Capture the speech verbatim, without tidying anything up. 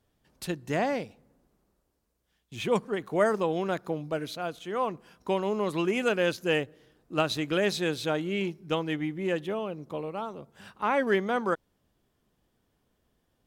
Today, yo recuerdo una conversación con unos líderes de las iglesias allí donde vivía yo en Colorado. I remember